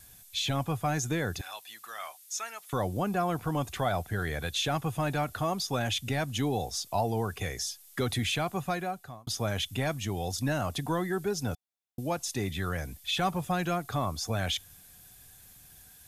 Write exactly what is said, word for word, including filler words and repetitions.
Shopify's there to help you grow. Sign up for a one dollar per month trial period at shopify.com slash gabjules, all lowercase. Go to shopify.com slash gabjules now to grow your business. What stage you're in. Shopify.com slash